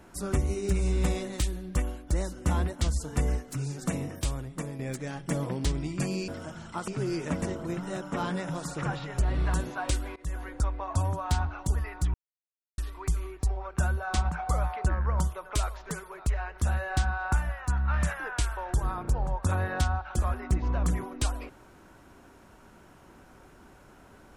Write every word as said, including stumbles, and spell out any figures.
So yeah, them on the outside, things ain't funny when you got no money. I swear, with them on the hustle. Flashing lights and siren every couple hour. Willing to we need more dollar. Working around the clock, still we can't tire. The people want more kaya. Call it is the beauty.